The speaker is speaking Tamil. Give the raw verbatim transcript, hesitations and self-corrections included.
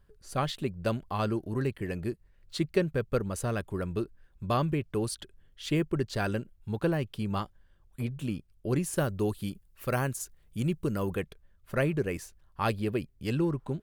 சாஷ்லிக் தம் ஆலு உருளைக்கிழங்கு, சிக்கன் பெப்பர் மசாலா குழம்பு, Bombay toast, shaped salan, Mughlai keema, idli, Orissa தோஹி, France, இனிப்பு நௌகட், ஃப்ரைடு ரைஸ் ஆகியவை எல்லோருக்கும்